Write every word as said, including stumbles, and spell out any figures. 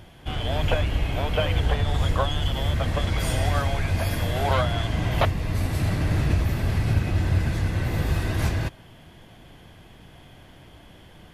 We'll take, we'll take the pills and grind them up and put them in water, and we'll just hang the water out.